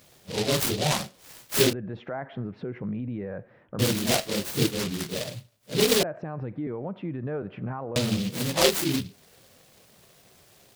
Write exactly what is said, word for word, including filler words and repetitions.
Well, what do you want? So the distractions of social media or maybe Netflix take over your day. Maybe that sounds like you. I want you to know that you're not alone. And if I see